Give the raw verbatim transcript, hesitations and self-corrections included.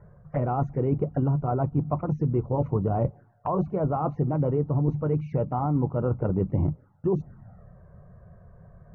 eras करे कि अल्लाह ताला की पकड़ से बेखौफ हो जाए और उसके अजाब से न डरे, तो हम उस पर एक शैतान मुकर्रर कर देते हैं जो